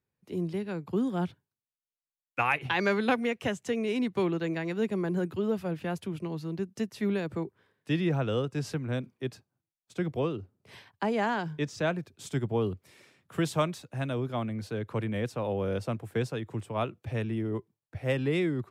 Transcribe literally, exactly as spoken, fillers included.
Det er en lækker gryderet. Nej. Nej, man ville nok mere kaste tingene ind i bålet dengang. Jeg ved ikke, om man havde gryder for halvfjerds tusind år siden. Det, det tvivler jeg på. Det, de har lavet, det er simpelthen et stykke brød. Ah ja. Et særligt stykke brød. Chris Hunt, han er udgravningskoordinator og øh, så en professor i kulturel paleo, palæo,